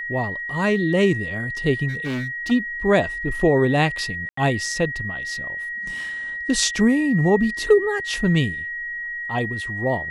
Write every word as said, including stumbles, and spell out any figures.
While I lay there taking a deep breath before relaxing, I said to myself, "The strain will be too much for me." I was wrong.